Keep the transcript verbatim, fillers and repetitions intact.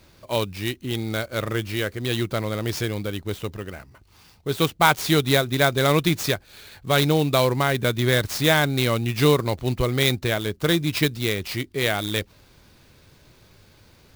oggi in regia che mi aiutano nella messa in onda di questo programma. Questo spazio di Al di là della notizia va in onda ormai da diversi anni, ogni giorno puntualmente alle tredici e dieci e alle